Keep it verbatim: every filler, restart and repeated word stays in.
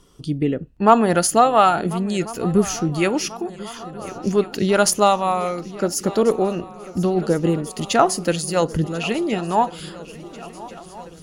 гибели. Мама Ярослава винит бывшую девушку, вот Ярослава, с которой он долгое время встречался, даже сделал предложение, но